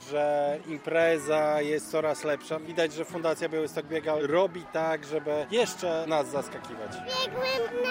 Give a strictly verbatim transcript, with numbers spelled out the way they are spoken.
że impreza jest coraz lepsza. Widać, że Fundacja Białystok Biega robi tak, żeby jeszcze nas zaskakiwać. Biegłem